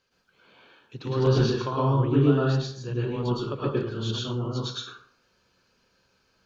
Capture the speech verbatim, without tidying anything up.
It was as if Carl realized that he was a puppet under someone else's